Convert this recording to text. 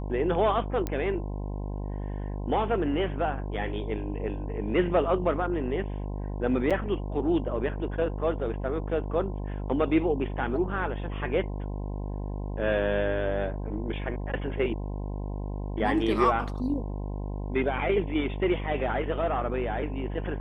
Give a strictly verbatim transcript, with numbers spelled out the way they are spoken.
لان هو اصلا كمان معظم الناس بقى يعني ال ال النسبه الاكبر بقى من الناس لما بياخدوا القروض او بياخدوا كريدت كاردز او بيستعملوا كريدت كاردز هم بيبقوا بيستعملوها علشان حاجات آه مش حاجات اساسيه. يعني بيبقى, بيبقى عايز يشتري حاجه، عايز يغير عربيه، عايز يسافر